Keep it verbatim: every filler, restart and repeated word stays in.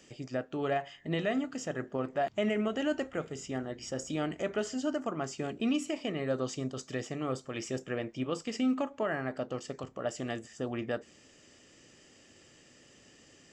legislatura, en el año que se reporta, en el modelo de profesionalización, el proceso de formación inicia generó doscientos trece nuevos policías preventivos que se incorporan a catorce corporaciones de seguridad